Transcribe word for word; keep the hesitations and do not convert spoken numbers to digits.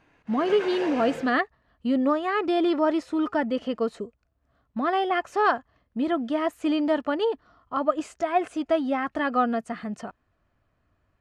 मैले इनभ्वाइसमा यो नयाँ डेलिभरी शुल्क देखेको छु। मलाई लाग्छ, मेरो ग्यास सिलिन्डर पनि अब स्टाइलसित यात्रा गर्न चाहन्छ!